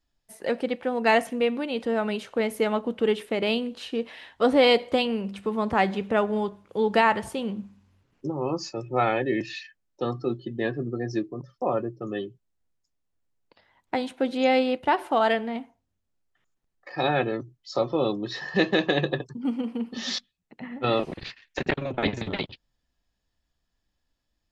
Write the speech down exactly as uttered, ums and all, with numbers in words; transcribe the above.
Eu queria ir pra um lugar assim bem bonito, realmente conhecer uma cultura diferente. Você tem, tipo, vontade de ir pra algum lugar assim? Nossa, vários. Tanto aqui dentro do Brasil quanto fora também. A gente podia ir pra fora, né? Cara, só vamos. Vamos. Você tem algum país em mente?